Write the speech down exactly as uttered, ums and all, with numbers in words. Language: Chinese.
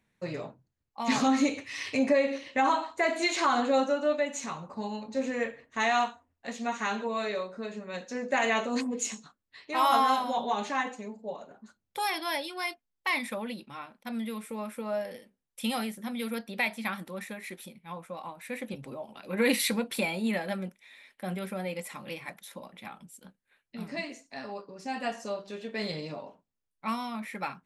都有。然后哦，你你可以，然后在机场的时候都都被抢空，就是还要呃什么韩国游客什么，就是大家都在抢，因为好像网哦，网上还挺火的。对对，因为伴手礼嘛，他们就说说挺有意思，他们就说迪拜机场很多奢侈品，然后我说哦，奢侈品不用了，我说有什么便宜的，他们可能就说那个巧克力还不错，这样子，嗯，你可以，哎，我我现在在搜，就这边也有。哦，是吧？